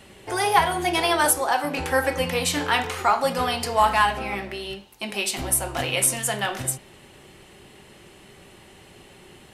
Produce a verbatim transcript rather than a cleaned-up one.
I don't think any of us will ever be perfectly patient. I'm probably going to walk out of here and be impatient with somebody as soon as I'm done with this.